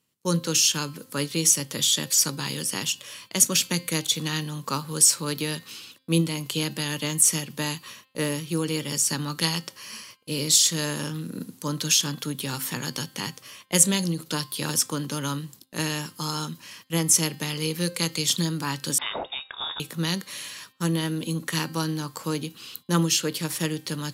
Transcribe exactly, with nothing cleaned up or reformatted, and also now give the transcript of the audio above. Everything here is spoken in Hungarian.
pontosabb vagy részletesebb szabályozást. Ezt most meg kell csinálnunk ahhoz, hogy mindenki ebben a rendszerbe jól érezze magát, és pontosan tudja a feladatát. Ez megnyugtatja, azt gondolom, a rendszerben lévőket, és nem változik meg, hanem inkább annak, hogy na most, hogyha felütöm a